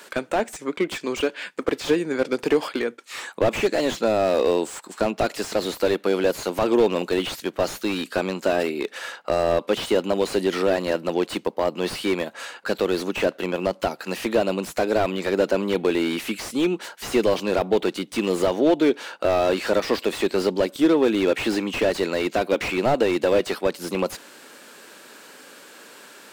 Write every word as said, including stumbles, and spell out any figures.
ВКонтакте выключено уже на протяжении, наверное, трех лет. Вообще, конечно, в ВКонтакте сразу стали появляться в огромном количестве посты и комментарии э, почти одного содержания, одного типа по одной схеме, которые звучат примерно так. Нафига нам Инстаграм, никогда там не были, и фиг с ним. Все должны работать, идти на заводы, э, и хорошо, что все это заблокировали, и вообще замечательно, и так вообще и надо, и давайте хватит заниматься